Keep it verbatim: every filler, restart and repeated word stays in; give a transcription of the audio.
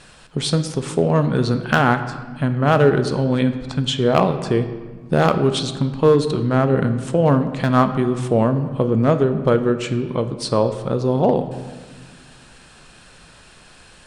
For since the form is an act, and matter is only in potentiality, that which is composed of matter and form cannot be the form of another by virtue of itself as a whole.